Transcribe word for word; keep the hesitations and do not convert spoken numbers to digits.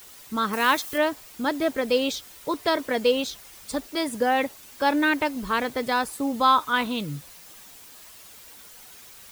महाराष्ट्र, मध्य प्रदेश, उत्तर प्रदेश, छत्तीसगढ़, कर्नाटक भारत जा सूबा आहिनि।